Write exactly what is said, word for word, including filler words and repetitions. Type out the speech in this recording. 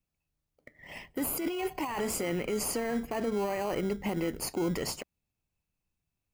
The City of Pattison is served by the Royal Independent School District.